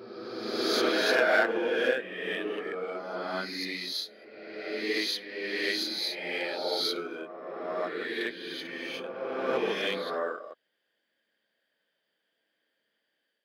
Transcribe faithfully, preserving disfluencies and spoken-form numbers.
Things are